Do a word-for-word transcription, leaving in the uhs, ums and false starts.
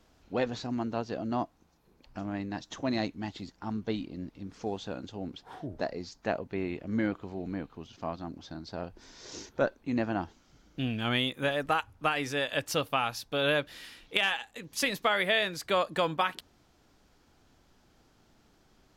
whether someone does it or not, I mean, that's twenty-eight matches unbeaten in four certain tournaments. Ooh. That is, that would be a miracle of all miracles as far as I'm concerned. So, but you never know. Mm, I mean, that that is a, a tough ask. But um, yeah, since Barry Hearn's got gone back